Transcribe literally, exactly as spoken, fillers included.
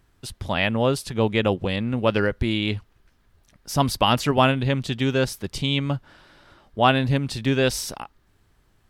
plan was to go get a win, whether it be some sponsor wanted him to do this, the team wanted him to do this.